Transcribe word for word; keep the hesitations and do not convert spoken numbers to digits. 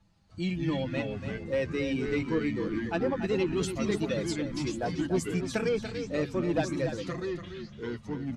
il nome eh, dei, dei corridori. Andiamo a vedere lo stile diverso di questi tre eh, formidabili atleti.